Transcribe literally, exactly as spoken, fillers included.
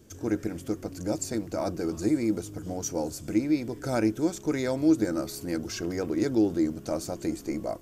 kuri pirms turpat gadsimta atdeva dzīvības par mūsu valsts brīvību, kā arī tos, kuri jau mūsdienās snieguši lielu ieguldījumu tās attīstībā.